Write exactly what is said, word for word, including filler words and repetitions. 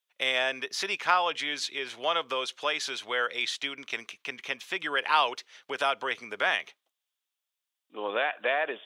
And City College is, is one of those places where a student can, can can figure it out without breaking the bank. Well, that that is